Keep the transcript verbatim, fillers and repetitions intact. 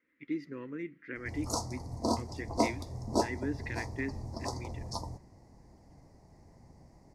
It is normally dramatic with objectives, diverse characters, and meter.